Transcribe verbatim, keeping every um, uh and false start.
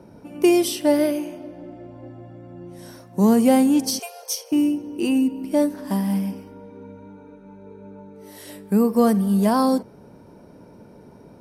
滴水，我愿意倾起一片海。如果你要